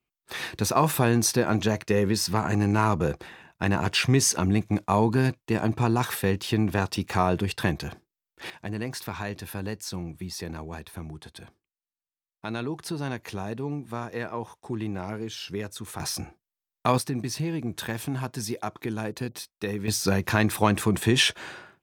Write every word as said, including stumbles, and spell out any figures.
Das Auffallendste an Jack Davis war eine Narbe, eine Art Schmiss am linken Auge, der ein paar Lachfältchen vertikal durchtrennte. Eine längst verheilte Verletzung, wie Sienna White vermutete. Analog zu seiner Kleidung war er auch kulinarisch schwer zu fassen. Aus den bisherigen Treffen hatte sie abgeleitet, Davis sei kein Freund von Fisch,